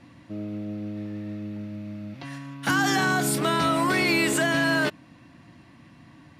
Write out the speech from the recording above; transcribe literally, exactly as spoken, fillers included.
I lost my reason.